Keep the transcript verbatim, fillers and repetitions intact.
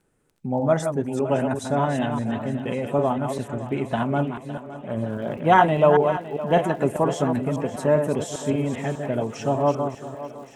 ممارسة اللغة نفسها، يعني إنك أنت إيه تضع نفسك في بيئة عمل. آه، يعني لو جات لك الفرصة إنك أنت تسافر الصين حتى لو شهر،